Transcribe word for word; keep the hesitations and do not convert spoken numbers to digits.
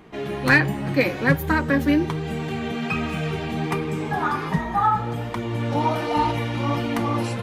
Let, okay, let's start, Pevin.